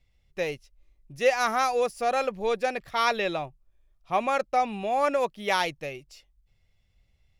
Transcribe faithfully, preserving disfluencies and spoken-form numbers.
अछि जे अहाँ ओ सड़ल भोजन खा लेलहुँ। हमर तऽ मन ओकियाइत अछि।